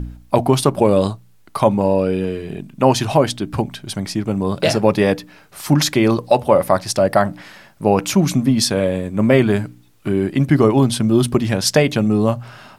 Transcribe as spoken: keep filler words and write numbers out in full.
augustoprøret kommer, øh, når sit højeste punkt, hvis man kan sige det på en måde. Ja. Altså hvor det er et full-scale oprør faktisk, der er i gang, hvor tusindvis af normale øh, indbyggere i Odense mødes på de her stadionmøder,